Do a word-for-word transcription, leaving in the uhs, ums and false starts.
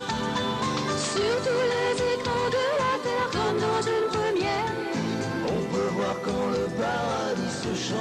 Sur tous les écrans de la terre comme dans une première, on peut voir quand le paradis se change.